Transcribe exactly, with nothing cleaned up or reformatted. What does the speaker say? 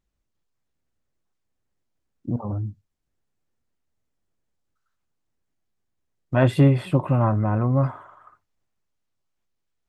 يلا. ماشي، شكرا على المعلومة.